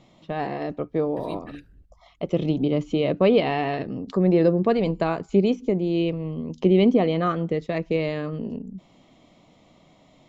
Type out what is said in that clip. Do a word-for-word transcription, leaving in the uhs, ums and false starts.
Cioè, è proprio Terribile. è terribile, sì. E poi è, mh, come dire, dopo un po' diventa, si rischia di, mh, che diventi alienante, cioè che, mh,